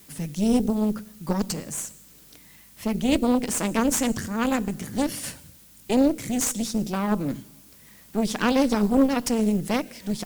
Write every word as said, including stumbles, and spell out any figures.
Vergebung Gottes. Vergebung ist ein ganz zentraler Begriff im christlichen Glauben. Durch alle Jahrhunderte hinweg, durch